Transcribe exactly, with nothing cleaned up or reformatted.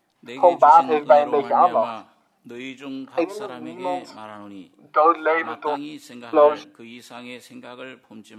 Gewoon baat heeft bij een beetje aandacht. Ik moet niemand dood leven tot geloof.